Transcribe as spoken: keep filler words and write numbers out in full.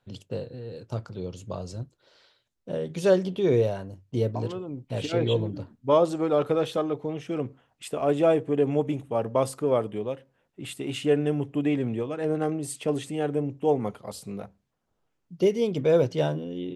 Birlikte e, takılıyoruz bazen. E, güzel gidiyor yani diyebilirim. Anladım. Her şey Yani şimdi yolunda. bazı böyle arkadaşlarla konuşuyorum. İşte acayip böyle mobbing var, baskı var diyorlar. İşte iş yerinde mutlu değilim diyorlar. En önemlisi çalıştığın yerde mutlu olmak aslında. Dediğin gibi evet yani